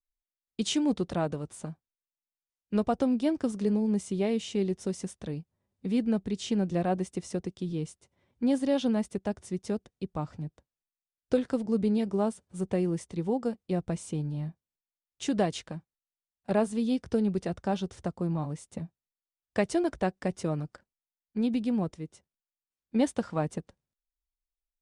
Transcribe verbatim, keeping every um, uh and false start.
И чему тут радоваться? Но потом Генка взглянул на сияющее лицо сестры. Видно, причина для радости все-таки есть. Не зря же Настя так цветет и пахнет. Только в глубине глаз затаилась тревога и опасение. Чудачка! Разве ей кто-нибудь откажет в такой малости? Котенок так котенок. Не бегемот ведь. Места хватит.